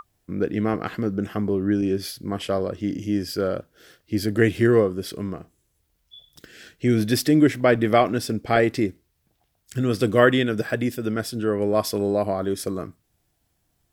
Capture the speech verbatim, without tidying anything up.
that Imam Ahmad bin Hanbal really is, mashallah, he, he's, uh, he's a great hero of this ummah. He was distinguished by devoutness and piety and was the guardian of the hadith of the Messenger of Allah sallallahu alaihi wasallam.